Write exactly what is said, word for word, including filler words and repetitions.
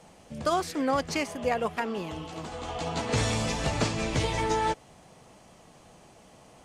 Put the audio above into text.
Dos noches de alojamiento.